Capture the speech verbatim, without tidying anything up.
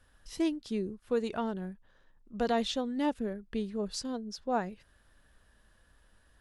Thank you for the honor, but I shall never be your son's wife."